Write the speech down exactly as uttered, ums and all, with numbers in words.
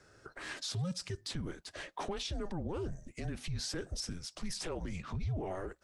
So let's get to it. Question number one, in a few sentences, please tell me who you are